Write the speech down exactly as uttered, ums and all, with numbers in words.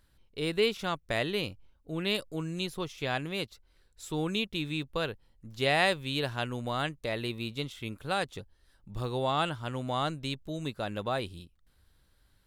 एह्‌दे शा पैह्‌लें, उ'नें उन्नी सौ छेआनुएं च सोनी टीवी पर जै वीर हनुमान टैलीविजन श्रृंखला च भगवान हनुमान दी भूमिका नभाई ही।